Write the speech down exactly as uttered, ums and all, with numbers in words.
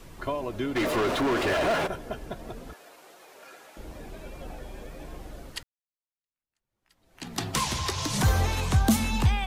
Call of Duty for a tour cat.